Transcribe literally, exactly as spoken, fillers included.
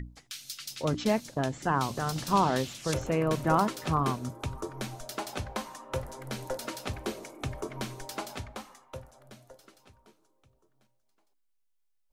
or check us out on cars for sale dot com.